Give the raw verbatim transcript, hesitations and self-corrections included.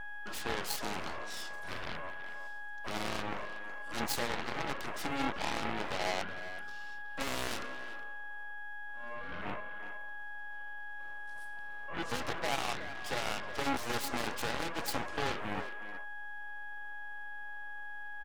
for sales. Um, and so I'm going to continue on with that. We think about uh, things of this nature. I think it's important